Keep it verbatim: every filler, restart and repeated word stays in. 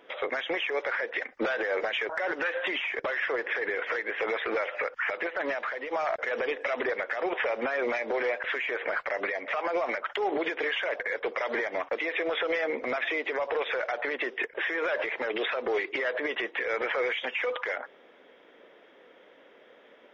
Значит, мы чего-то хотим. Далее, значит, как достичь большой цели строительства государства? Соответственно, необходимо преодолеть проблемы. Коррупция – одна из наиболее существенных проблем. Самое главное, кто будет решать эту проблему? Вот если мы сумеем на все эти вопросы ответить, связать их между собой и ответить достаточно четко,